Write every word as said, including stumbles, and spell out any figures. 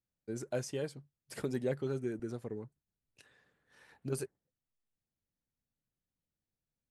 Entonces hacía eso, conseguía cosas de, de esa forma. No sé,